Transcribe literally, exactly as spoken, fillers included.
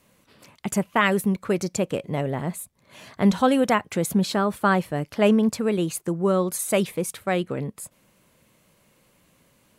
at a thousand quid a ticket, no less, and Hollywood actress Michelle Pfeiffer claiming to release the world's safest fragrance.